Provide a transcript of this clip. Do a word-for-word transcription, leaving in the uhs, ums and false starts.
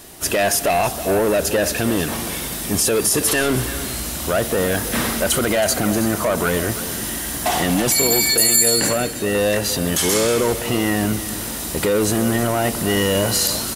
Let's gas stop or lets gas come in. And so it sits down right there. That's where the gas comes in your carburetor. And this little thing goes like this, and there's a little pin that goes in there like this.